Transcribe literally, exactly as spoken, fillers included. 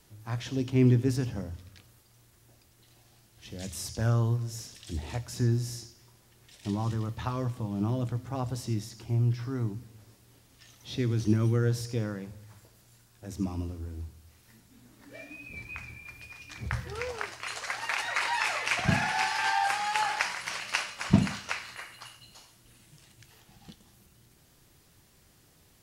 actually came to visit her. She had spells and hexes, and while they were powerful and all of her prophecies came true, she was nowhere as scary as Mama LaRue.